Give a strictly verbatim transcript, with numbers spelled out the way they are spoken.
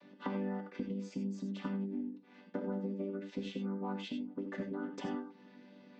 Higher up could be seen some Chinamen, but whether they were fishing or washing, we could not tell.